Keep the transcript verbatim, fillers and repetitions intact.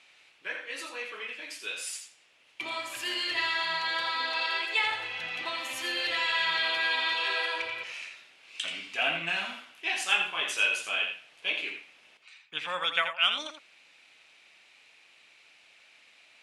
There is a way for me to fix this. Are you done now? Yes, I'm quite satisfied. Thank you. Before we go any